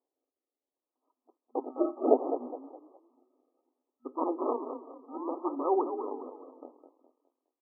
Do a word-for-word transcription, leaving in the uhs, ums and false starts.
The problem, you never know what you're